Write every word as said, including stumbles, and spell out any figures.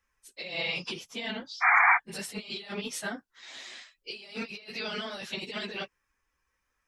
eh, cristianos, entonces tenía que ir a misa, y ahí me quedé tipo, no, definitivamente no